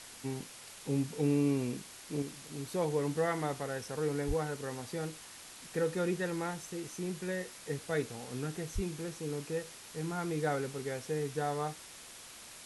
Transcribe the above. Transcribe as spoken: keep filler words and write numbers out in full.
un, un- un- un- un software, un programa para desarrollo, un lenguaje de programación, creo que ahorita el más si- simple es Python. O no es que es simple, sino que es más amigable porque a veces Java